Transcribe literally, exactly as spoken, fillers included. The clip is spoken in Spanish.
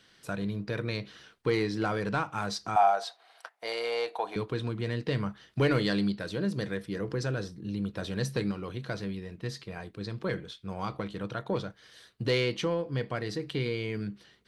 estar en internet, pues la verdad has, has eh, cogido pues muy bien el tema. Bueno, y a limitaciones me refiero pues a las limitaciones tecnológicas evidentes que hay pues en pueblos, no a cualquier otra cosa. De hecho, me parece que